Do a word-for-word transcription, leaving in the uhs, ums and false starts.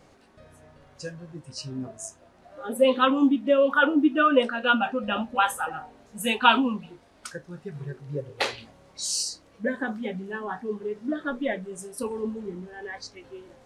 Kyandabye tekirina buzibu. Nze nkalumbiddewo nkalumbiddewo ne nkagamba toddamu kwasala. Nze nkalumbi. Kati wate Black Beard wali. Black Beard nawe ate omuleti Black Beard nze nsobola omunyonyola n'akitegeera.